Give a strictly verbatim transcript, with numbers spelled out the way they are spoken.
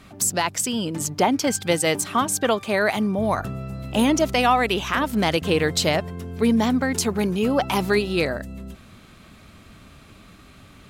vaccines, dentist visits, hospital care, and more. And if they already have Medicaid or CHIP, remember to renew every year.